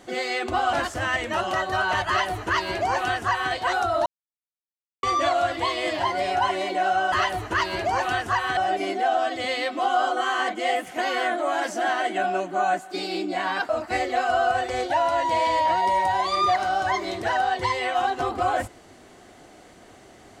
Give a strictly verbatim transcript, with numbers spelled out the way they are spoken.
Ну гостиня, охе, лёли, лёли, лёли, лёли, лёли, он у гостиня.